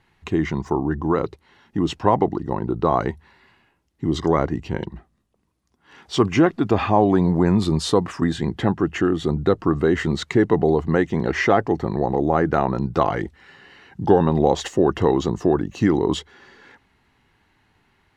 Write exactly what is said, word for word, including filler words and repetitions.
occasion for regret. He was probably going to die. He was glad he came. Subjected to howling winds and sub-freezing temperatures and deprivations capable of making a Shackleton want to lie down and die, Gorman lost four toes and forty kilos.